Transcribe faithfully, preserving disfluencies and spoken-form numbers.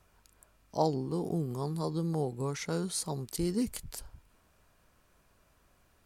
Alle ungarna hade mågårsaus samtidigt.